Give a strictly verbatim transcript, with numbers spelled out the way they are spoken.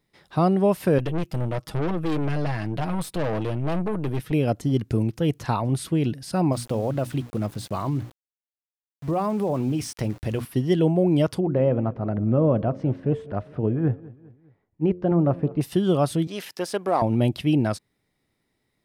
Han var född nittonhundratolv i Malanda, Australien, men bodde vid flera tidpunkter i Townsville, samma stad där flickorna försvann. Brown var en misstänkt pedofil och många trodde även att han hade mördat sin första fru. nittonhundrafyrtiofyra så gifte sig Brown med en kvinna